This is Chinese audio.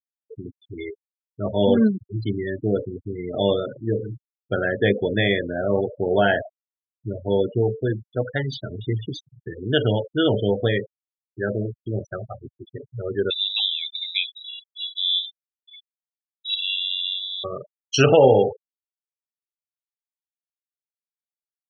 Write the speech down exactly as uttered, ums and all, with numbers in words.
然后前几年做什么事情，然后又本来在国内来到国外，然后就会比较开始想一些事情。对，那时候那种时候会比较多这种想法会出现，然后觉得呃之后